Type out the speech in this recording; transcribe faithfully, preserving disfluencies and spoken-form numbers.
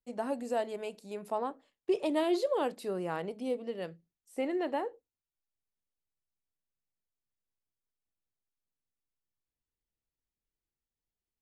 daha güzel yemek yiyeyim falan. Bir enerjim artıyor yani diyebilirim. Senin neden?